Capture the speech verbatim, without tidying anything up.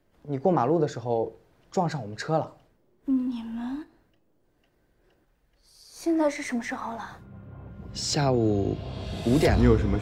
你过马路的时候撞上我们车了。你们现在是什么时候了？下午五点了。你有什么